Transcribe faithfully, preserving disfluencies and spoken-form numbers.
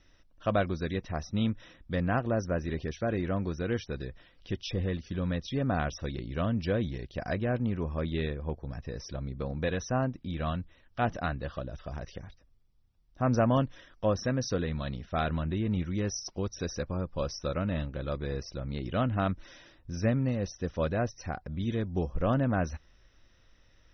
خبرگزاری تصنیم به نقل از وزیر کشور ایران گزارش داده که چهل کیلومتری مرزهای ایران جاییه که اگر نیروهای حکومت اسلامی به اون برسند ایران قطعاً دخالت خواهد کرد. همزمان قاسم سلیمانی فرمانده نیروی قدس سپاه پاسداران انقلاب اسلامی ایران هم ضمن استفاده از تعبیر بحران مذهبی